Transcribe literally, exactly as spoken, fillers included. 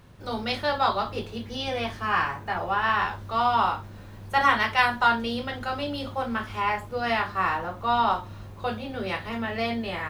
หนูไม่เคยบอกว่าผิดที่พี่เลยค่ะแต่ว่าก็สถานการณ์ตอนนี้มันก็ไม่มีคนมาแคสด้วยอะค่ะแล้วก็คนที่หนูอยากให้มาเล่นเนี่ย